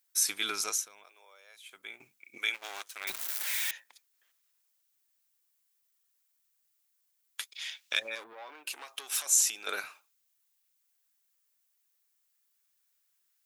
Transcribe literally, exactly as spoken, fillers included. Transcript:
civilização lá no oeste é bem, bem boa também. É O Homem que Matou Facínora.